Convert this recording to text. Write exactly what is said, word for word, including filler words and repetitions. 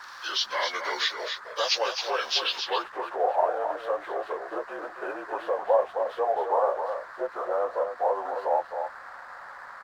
is non-negotiable. That's why Quinn says the break break or high-end essentials at fifty to eighty percent less than similar brands. Get your hands on buttery soft.